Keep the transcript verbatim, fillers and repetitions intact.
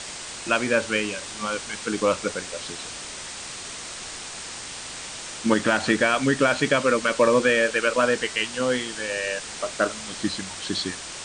La vida es bella, es una de mis películas preferidas, sí, sí. Muy clásica, muy clásica, pero me acuerdo de, de verla de pequeño y de impactarme muchísimo, sí, sí.